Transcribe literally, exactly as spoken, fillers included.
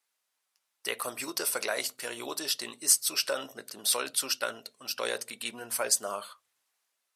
Der Computer vergleicht periodisch den Ist-Zustand mit dem Soll-Zustand und steuert gegebenenfalls nach.